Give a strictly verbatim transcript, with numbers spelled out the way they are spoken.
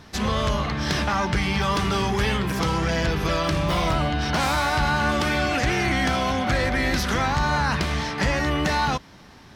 I'll be on the wind forevermore. I will hear your baby's cry, and I'll